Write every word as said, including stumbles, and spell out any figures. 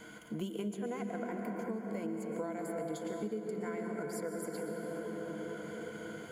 The Internet of Uncontrolled Things brought us a distributed denial of service attempt.